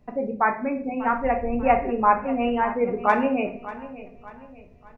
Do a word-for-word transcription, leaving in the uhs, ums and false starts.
ऐसे डिपार्टमेंट हैं, यहाँ पे रखेंगे, ऐसी इमारतें हैं, यहाँ से दुकानें हैं।